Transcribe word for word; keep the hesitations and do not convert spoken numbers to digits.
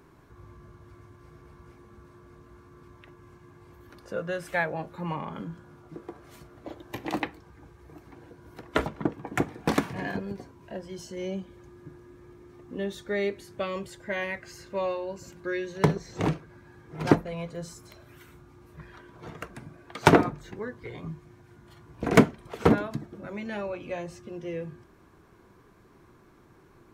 So this guy won't come on. And as you see, no scrapes, bumps, cracks, falls, bruises, nothing. It just stopped working. So let me know what you guys can do.